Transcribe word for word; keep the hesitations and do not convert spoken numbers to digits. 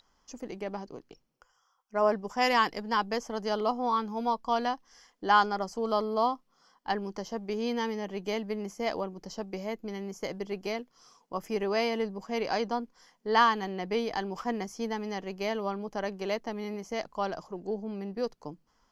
شوف الإجابة هتقول إيه. روى البخاري عن ابن عباس رضي الله عنهما قال: لعن رسول الله المتشبهين من الرجال بالنساء والمتشبهات من النساء بالرجال. وفي رواية للبخاري أيضا: لعن النبي المخنثين من الرجال والمترجلات من النساء، قال: اخرجوهم من بيوتكم.